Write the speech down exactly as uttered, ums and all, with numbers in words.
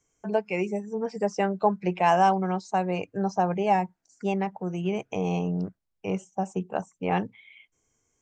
Lo que dices es una situación complicada, uno no sabe, no sabría a quién acudir en esa situación.